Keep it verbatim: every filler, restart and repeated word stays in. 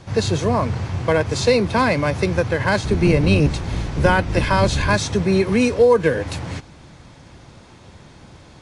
This is wrong. But at the same time, I think that there has to be a need that the House has to be reordered.